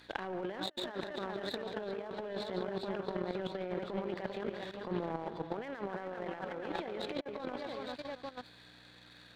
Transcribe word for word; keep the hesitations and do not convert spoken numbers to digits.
aulas. O sea, al reconocerse el otro día, pues en un encuentro con medios de, de comunicación, como, como un enamorado de la provincia. Yo es que yo conozco